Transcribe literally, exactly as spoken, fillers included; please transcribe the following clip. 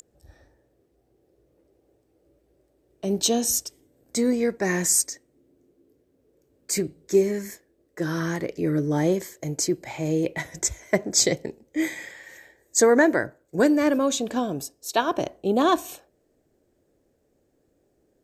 And just do your best to give God your life and to pay attention. So remember, when that emotion comes, stop it. Enough.